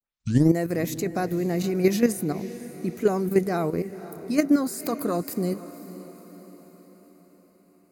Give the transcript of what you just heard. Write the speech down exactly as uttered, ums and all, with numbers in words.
Inne wreszcie padły na ziemię żyzną i plon wydały, jedno stokrotny,